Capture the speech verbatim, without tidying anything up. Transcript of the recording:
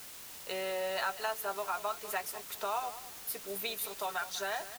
Euh, à place d'avoir à vendre tes actions plus tard, c'est pour vivre sur ton argent.